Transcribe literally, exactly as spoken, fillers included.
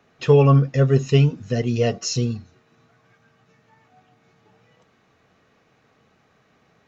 He told him everything that he had seen.